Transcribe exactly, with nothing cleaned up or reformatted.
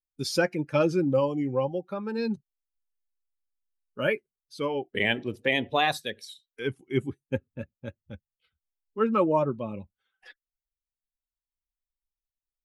the second cousin, Melanie Rummel, coming in, right? So band with band plastics. If if we, where's my water bottle?